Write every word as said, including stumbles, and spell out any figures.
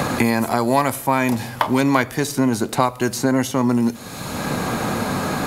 And I want to find when my piston is at top dead center, so I'm going to